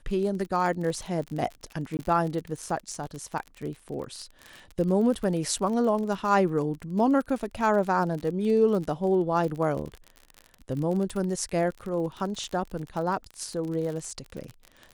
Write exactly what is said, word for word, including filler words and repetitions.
P and the gardener's head met and rebounded with such satisfactory force. The moment when he swung along the high road, monarch of a caravan and a mule and the whole wide world. The moment when the scarecrow hunched up and collapsed so realistically.